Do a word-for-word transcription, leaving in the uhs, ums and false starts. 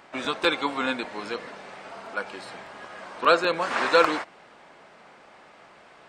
Ils tel que vous venez de poser la question. Troisièmement, déjà le